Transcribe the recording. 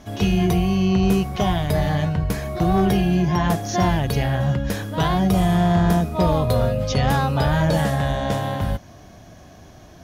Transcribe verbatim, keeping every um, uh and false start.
kiri kanan, kulihat saja banyak pohon cemara.